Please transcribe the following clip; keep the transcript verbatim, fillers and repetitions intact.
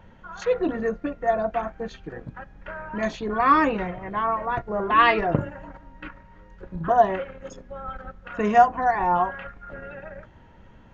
She could have just picked that up off the street. Now she lying, and I don't like little liars. But to help her out,